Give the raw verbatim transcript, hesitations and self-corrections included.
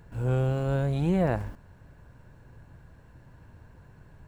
เออเหี้ย